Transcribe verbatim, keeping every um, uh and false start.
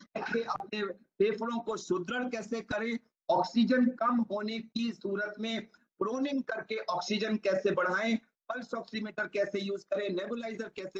अपने फेफड़ों को सुदृढ़ कैसे करें, ऑक्सीजन कम होने की सूरत में प्रोनिंग करके ऑक्सीजन कैसे बढ़ाएं, पल्स ऑक्सीमीटर कैसे यूज करें, नेबुलाइजर कैसे